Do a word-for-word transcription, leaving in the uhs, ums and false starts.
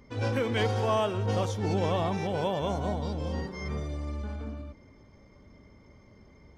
Me falta su amor.